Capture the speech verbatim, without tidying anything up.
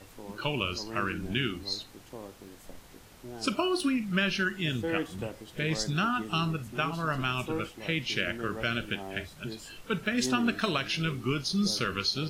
Colas are in news. Suppose we measure income based not on the dollar amount of a paycheck or benefit payment, but based on the collection of goods and services